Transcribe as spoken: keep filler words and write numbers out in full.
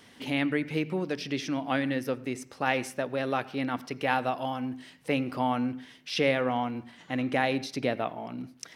Canberra people, the traditional owners of this place that we're lucky enough to gather on, think on, share on, and engage together on.